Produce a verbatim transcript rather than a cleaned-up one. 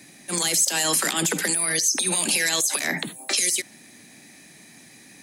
lifestyle for entrepreneurs you won't hear elsewhere. Here's your